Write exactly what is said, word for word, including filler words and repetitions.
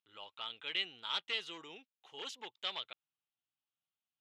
लोकांकडेन नातें जोडूंक खोस भोगता म्हाका.